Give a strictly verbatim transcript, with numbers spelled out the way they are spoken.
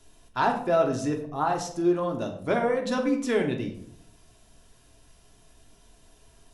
I felt as if I stood on the verge of eternity.